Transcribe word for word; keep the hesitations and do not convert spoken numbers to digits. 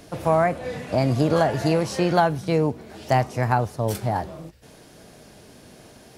For it, and he, he or she loves you, that's your household pet.